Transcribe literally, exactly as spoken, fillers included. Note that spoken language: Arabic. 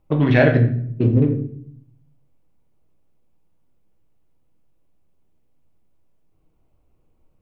برضه مش عارف الجروب.